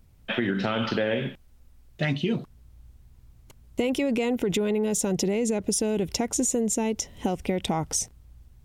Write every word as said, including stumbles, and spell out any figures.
for your time today. Thank you. Thank you again for joining us on today's episode of Texas Insight Healthcare Talks.